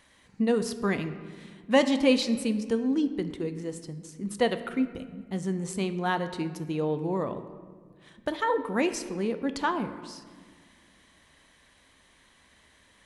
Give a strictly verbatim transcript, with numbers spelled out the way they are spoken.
No spring. Vegetation seems to leap into existence instead of creeping, as in the same latitudes of the old world. But how gracefully it retires!